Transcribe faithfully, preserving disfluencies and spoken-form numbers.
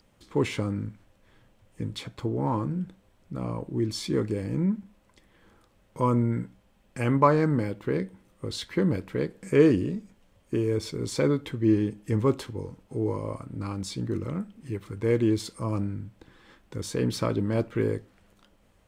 portion in chapter one. Now we'll see again. On m by n metric, a square metric, A is said to be invertible or non-singular if that is on the same size metric